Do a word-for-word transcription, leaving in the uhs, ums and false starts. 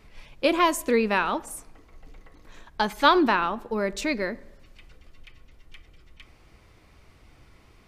It has three valves, a thumb valve or a trigger,